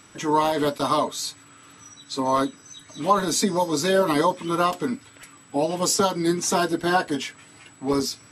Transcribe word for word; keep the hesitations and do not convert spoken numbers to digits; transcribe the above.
to arrive at the house. So I wanted to see what was there, and I opened it up, and all of a sudden inside the package was